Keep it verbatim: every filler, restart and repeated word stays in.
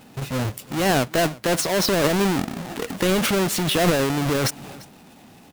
Yeah, that that's also, I mean, they influence each other. I mean, there's